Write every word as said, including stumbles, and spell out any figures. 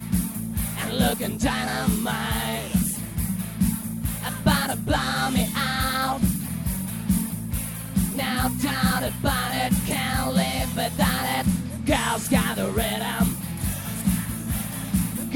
and looking dynamite, about to blow me out. Now doubt about it, can't live without it. Girls got the rhythm.